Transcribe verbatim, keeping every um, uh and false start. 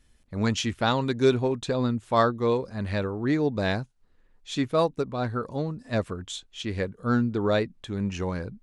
And when she found a good hotel in Fargo and had a real bath, she felt that by her own efforts she had earned the right to enjoy it.